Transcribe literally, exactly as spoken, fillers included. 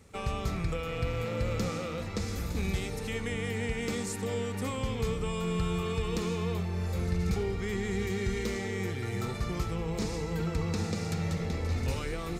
Nitkimiz tutuldu, bu bir yoktu. Oyan